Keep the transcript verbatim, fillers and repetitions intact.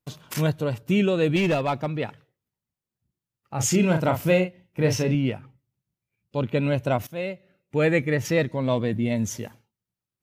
nuestro estilo de vida va a cambiar. Así nuestra fe crecería, porque nuestra fe puede crecer con la obediencia.